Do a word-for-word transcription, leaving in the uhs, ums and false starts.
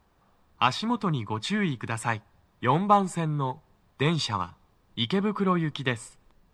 足元にご注意ください。よんばん線の電車は池袋行きです。